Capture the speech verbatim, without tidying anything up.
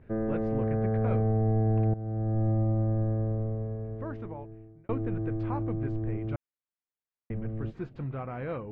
Let's look at the code. First of all, note that at the top of this page, I have a statement for system dot I O